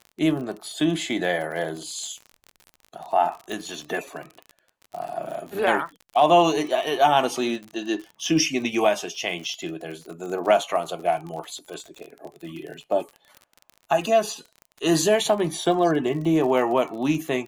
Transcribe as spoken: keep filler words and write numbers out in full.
even the sushi there is a lot. It's just different. Uh, yeah. Although, it, it, honestly, the, the sushi in the U S has changed too. There's the, the restaurants have gotten more sophisticated over the years. But I guess, is there something similar in India where what we think